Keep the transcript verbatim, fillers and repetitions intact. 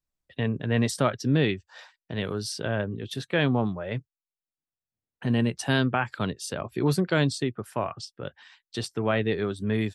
and then, and then it started to move, and it was um, it was just going one way, and then it turned back on itself. It wasn't going super fast, but just the way that it was moving